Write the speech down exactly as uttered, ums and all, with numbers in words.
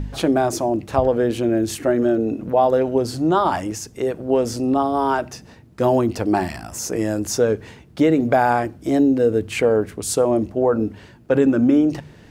Watching Mass on television and streaming, while it was nice, it was not going to Mass. And so getting back into the church was so important. But in the meantime,